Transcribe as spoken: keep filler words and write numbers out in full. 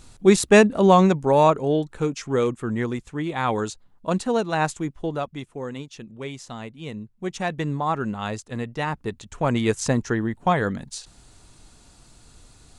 We sped along the broad old coach road for nearly three hours until at last we pulled up before an ancient wayside inn which had been modernized and adapted to twentieth century requirements.